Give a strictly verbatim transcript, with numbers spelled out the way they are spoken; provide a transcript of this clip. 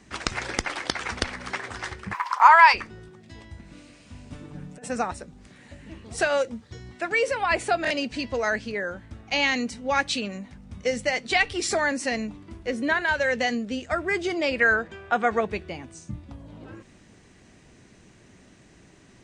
All right. This is awesome. So the reason why so many people are here and watching is that Jackie Sorensen is none other than the originator of aerobic dance.